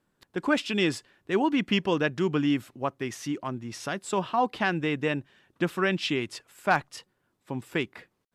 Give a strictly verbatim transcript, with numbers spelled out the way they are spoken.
The question is, there will be people that do believe what they see on these sites, so how can they then differentiate fact from fake?